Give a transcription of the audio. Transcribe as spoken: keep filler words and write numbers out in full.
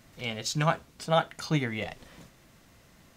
and it's not it's not clear yet.